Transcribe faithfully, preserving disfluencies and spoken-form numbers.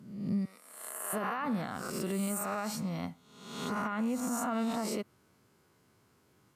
zadania, którym jest właśnie czytanie w tym samym czasie